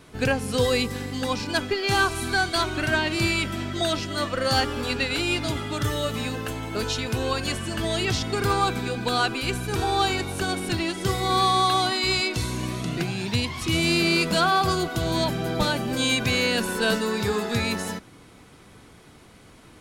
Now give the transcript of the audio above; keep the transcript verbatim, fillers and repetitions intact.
Грозой можно клясться на крови, можно врать, не двинув бровью. То, чего не смоешь кровью, бабьей смоется слезой. Ты лети, голубок, под небесную высь,